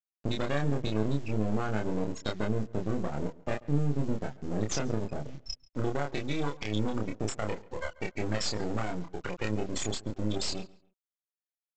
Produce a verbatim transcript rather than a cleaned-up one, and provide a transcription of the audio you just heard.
ribadendo che l'origine umana dello riscaldamento globale è indubitabile. Alessandro Nicolai. Lodate Dio e il nome di questa lettera, perché un essere umano che pretende di sostituirsi